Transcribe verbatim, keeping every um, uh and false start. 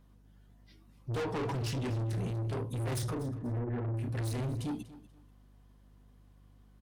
Dopo il Concilio di Trento, i vescovi non erano più presenti